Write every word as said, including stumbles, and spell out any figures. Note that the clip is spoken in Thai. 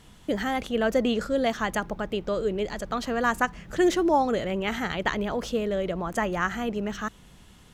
ถึงห้านาทีแล้วจะดีขึ้นเลยค่ะจากปกติตัวอื่นนี่อาจจะต้องใช้เวลาสักครึ่งชั่วโมงหรืออะไรเงี้ยหายแต่อันนี้โอเคเลยเดี๋ยวหมอจ่ายยาให้ดีไหมคะ